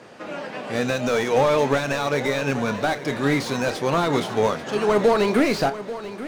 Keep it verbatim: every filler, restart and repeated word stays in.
And then the oil ran out again and went back to Greece, and that's when I was born. So you were born in Greece? Huh?